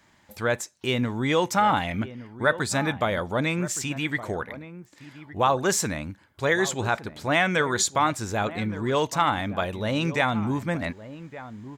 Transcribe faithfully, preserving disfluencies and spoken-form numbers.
threats in real time, represented by a running C D recording. While listening, players will have to plan their responses out in real time by laying down movement and